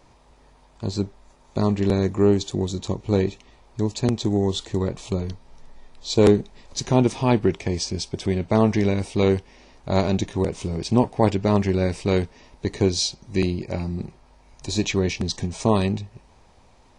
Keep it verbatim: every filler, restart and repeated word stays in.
As the boundary layer grows towards the top plate, you'll tend towards couette flow. So it's a kind of hybrid case, this, between a boundary layer flow uh, and a couette flow. It's not quite a boundary layer flow because the, um, the situation is confined